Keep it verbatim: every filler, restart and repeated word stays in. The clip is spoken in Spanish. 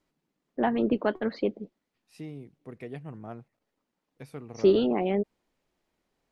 las veinticuatro siete. Sí, porque allá es normal. Eso es lo raro. Sí, allá